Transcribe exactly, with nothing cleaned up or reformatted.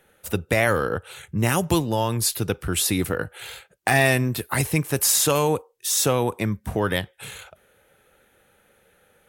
the bearer now belongs to the perceiver. And I think that's so, so important.